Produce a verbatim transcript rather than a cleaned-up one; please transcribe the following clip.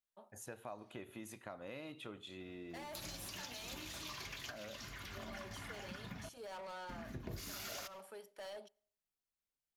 Você fala o quê? Fisicamente ou de... É, fisicamente. É, ela é diferente. Ela, ela foi até